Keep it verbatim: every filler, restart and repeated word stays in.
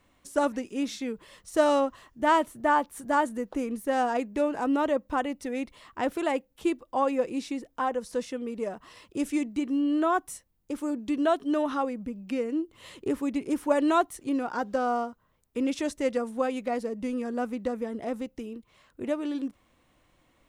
solve the issue. So that's that's that's the thing. So I don't I'm not a party to it. I feel like keep all your issues out of social media. If you did not if we did not know how it began, if we did, if we're not, you know, at the initial stage of where you guys are doing your lovey-dovey and everything, we don't really